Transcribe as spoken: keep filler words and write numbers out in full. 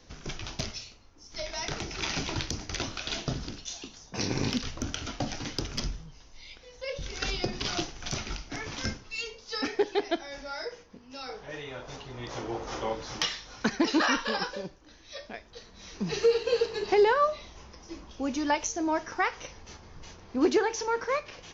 Stay back. He's like, no. Eddie, I think you need to walk the dogs. Hello? Would you like some more crack? Would you like some more crack?